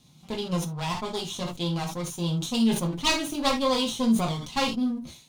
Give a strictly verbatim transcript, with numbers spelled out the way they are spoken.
is rapidly shifting as we're seeing changes in privacy regulations that are tightened,